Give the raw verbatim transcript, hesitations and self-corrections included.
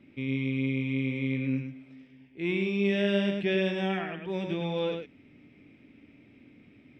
إياك نعبد